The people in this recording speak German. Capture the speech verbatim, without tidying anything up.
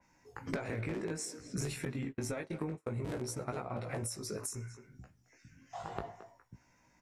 Daher gilt es, sich für die Beseitigung von Hindernissen aller Art einzusetzen.